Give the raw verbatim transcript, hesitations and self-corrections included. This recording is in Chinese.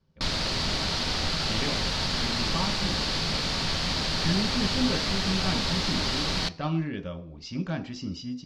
六、第八句，指自身的出生干支信息与当日的五行干支信息